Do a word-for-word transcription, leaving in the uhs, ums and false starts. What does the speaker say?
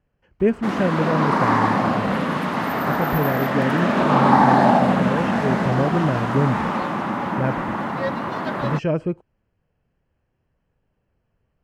بفروشندگان به سرمایه‌گذاران. حتی پدرگری مهمترین اعتماد مردم بود. یعنی شاید فکر